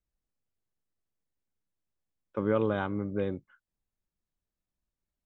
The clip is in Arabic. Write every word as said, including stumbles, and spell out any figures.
طب يلا يا عم ابدأ انت.